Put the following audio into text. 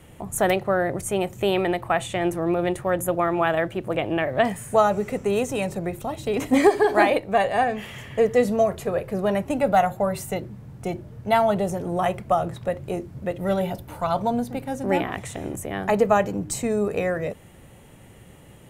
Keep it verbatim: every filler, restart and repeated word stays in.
So I think we're, we're seeing a theme in the questions. We're moving towards the warm weather, people getting nervous. Well, we could, the easy answer would be flesh eat, right? But um, there, there's more to it, because when I think about a horse that, that not only doesn't like bugs, but it but really has problems because of them. Reactions, yeah. I divide it in two areas.